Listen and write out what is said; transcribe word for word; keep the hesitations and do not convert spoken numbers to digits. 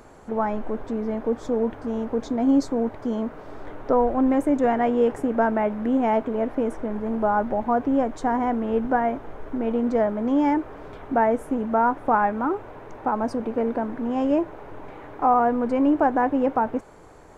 करवाई, कुछ चीज़ें कुछ सूट की कुछ नहीं सूट की। तो उनमें से जो है ना ये एक सीबा मेट भी है क्लियर फेस क्लिनजिंग बार, बहुत ही अच्छा है। Made by made in Germany है, बाय सीबा फार्मा फार्मास्यूटिकल कंपनी है ये। और मुझे नहीं पता कि ये पाकिस्तान